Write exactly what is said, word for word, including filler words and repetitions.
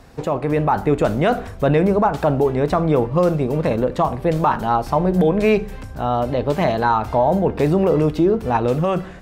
cho cái phiên bản tiêu chuẩn nhất. Và nếu như các bạn cần bộ nhớ trong nhiều hơn thì cũng có thể lựa chọn cái phiên bản sáu mươi bốn gi bi uh, để có thể là có một cái dung lượng lưu trữ là lớn hơn.